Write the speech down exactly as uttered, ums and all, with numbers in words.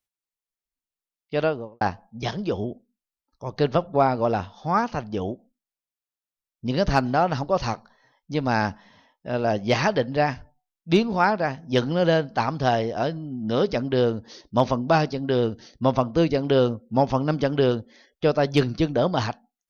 Cái đó gọi là giảng dụ. Còn kinh Pháp Hoa gọi là hóa thành dụ. Những cái thành đó là không có thật, nhưng mà là giả định ra, biến hóa ra, dựng nó lên tạm thời ở nửa chặng đường, một phần ba chặng đường, một phần tư chặng đường, một phần năm chặng đường, cho ta dừng chân đỡ mà hạch.